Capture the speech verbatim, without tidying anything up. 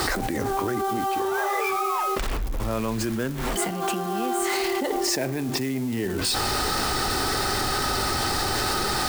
Could be a great weekend. How long's it been? Seventeen years. Seventeen years.